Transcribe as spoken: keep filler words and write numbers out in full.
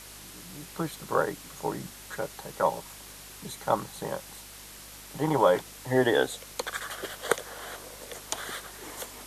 you push the brake before you try to take off. Just common sense. But anyway, here it is.